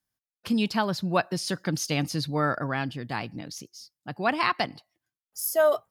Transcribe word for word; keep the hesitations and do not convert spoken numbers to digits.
Can you tell us what the circumstances were around your diagnoses? Like, what happened? So